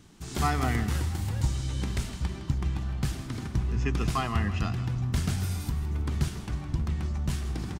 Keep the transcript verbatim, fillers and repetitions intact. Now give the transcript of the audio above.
Five iron. Let's hit the five iron shot.